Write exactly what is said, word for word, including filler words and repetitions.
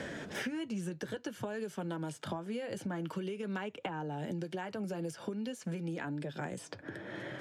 Für diese dritte Folge von Namastrovje ist mein Kollege Mike Erler in Begleitung seines Hundes Winnie angereist.